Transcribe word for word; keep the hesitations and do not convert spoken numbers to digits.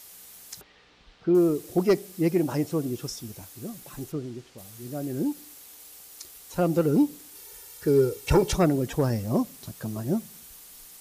그 고객 얘기를 많이 들어주는 게 좋습니다. 그죠? 많이 들어주는 게 좋아요. 왜냐하면은 사람들은 그 경청하는 걸 좋아해요. 잠깐만요.